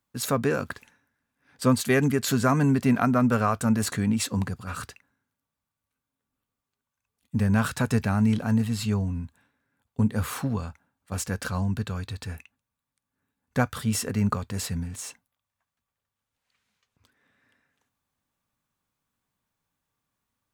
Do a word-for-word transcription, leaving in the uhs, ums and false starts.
es verbirgt, sonst werden wir zusammen mit den anderen Beratern des Königs umgebracht.« In der Nacht hatte Daniel eine Vision und erfuhr, was der Traum bedeutete. Da pries er den Gott des Himmels.